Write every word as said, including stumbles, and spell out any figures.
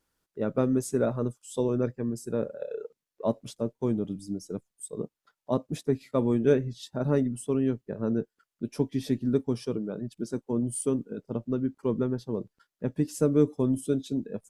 Ya ben mesela hani futsal oynarken mesela e, altmış dakika oynuyoruz biz mesela futsalı. altmış dakika boyunca hiç herhangi bir sorun yok yani. Hani çok iyi şekilde koşuyorum yani. Hiç mesela kondisyon e, tarafında bir problem yaşamadım. Ya peki sen böyle kondisyon için e,